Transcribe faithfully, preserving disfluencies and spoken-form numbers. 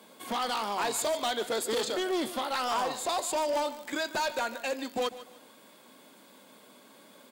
I saw manifestation. I saw someone greater than anybody.